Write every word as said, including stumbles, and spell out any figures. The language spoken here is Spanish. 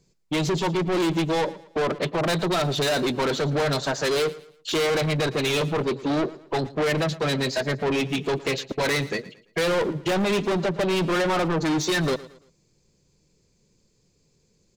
Y ese choque político por, es correcto con la sociedad y por eso es bueno, o sea, se ve chévere, es entretenido porque tú concuerdas con el mensaje político que es coherente. Pero ya me di cuenta cuál es mi problema, lo que estoy diciendo.